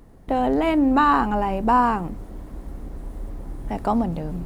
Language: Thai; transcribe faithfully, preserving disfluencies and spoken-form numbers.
เดินเล่นบ้างอะไรบ้างแต่ก็เหมือนเดิม